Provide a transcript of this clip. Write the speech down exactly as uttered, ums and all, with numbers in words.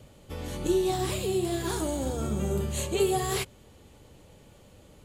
Yeah, yeah, oh, yeah.